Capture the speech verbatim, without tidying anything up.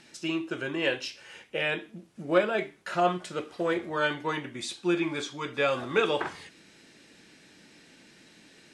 sixteenth of an inch. And when I come to the point where I'm going to be splitting this wood down the middle,